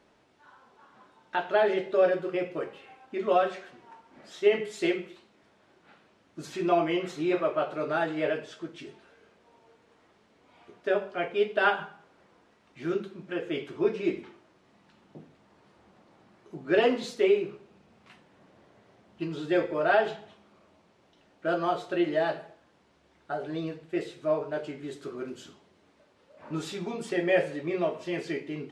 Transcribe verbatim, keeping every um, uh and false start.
a trajetória do repórter. E lógico, sempre, sempre, os finalmente ia para a patronagem e era discutido. Então, aqui está, junto com o prefeito Rodílio, o grande esteio que nos deu coragem para nós trilhar as linhas do Festival Nativista do Rio Grande do Sul. No segundo semestre de mil novecentos e oitenta